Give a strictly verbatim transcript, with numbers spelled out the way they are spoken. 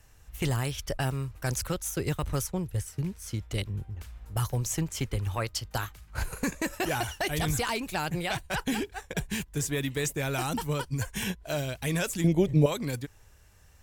Vielleicht ähm, ganz kurz zu Ihrer Person. Wer sind Sie denn? Warum sind Sie denn heute da? Ja, ich habe Sie eingeladen, ja. Das wäre die beste aller Antworten. Äh, einen herzlichen guten Morgen natürlich.